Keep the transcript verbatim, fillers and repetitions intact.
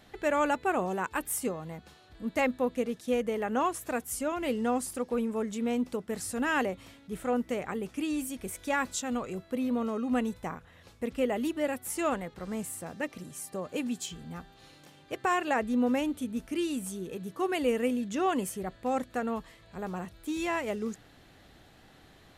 però la parola azione. Un tempo che richiede la nostra azione, il nostro coinvolgimento personale di fronte alle crisi che schiacciano e opprimono l'umanità, perché la liberazione promessa da Cristo è vicina. E parla di momenti di crisi e di come le religioni si rapportano alla malattia e all'ultima